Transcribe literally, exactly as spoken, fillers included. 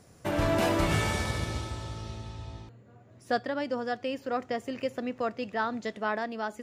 सत्रह मई दो हजार तेईस सुरौठ तहसील के समीपवर्ती ग्राम जटवाड़ा निवासी